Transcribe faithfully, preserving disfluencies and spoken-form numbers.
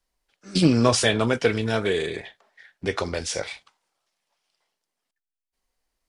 No sé, no me termina de, de convencer.